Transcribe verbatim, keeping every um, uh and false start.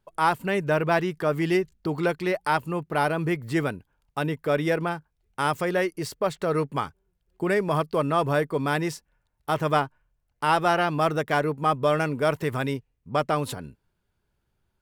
आफ्नै दरबारी कविले तुगलकले आफ्नो प्रारम्भिक जीवन अनि करियरमा आफैलाई स्पष्ट रूपमा कुनै महत्त्व नभएको मानिस अथवा आवारा मर्दका रूपमा वर्णन गर्थे भनी बताउँछन्।